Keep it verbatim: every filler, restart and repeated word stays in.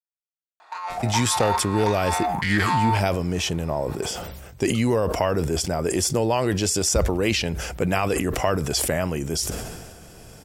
Did you start to realize that you, you have a mission in all of this? That you are a part of this now? That it's no longer just a separation, but now that you're part of this family, this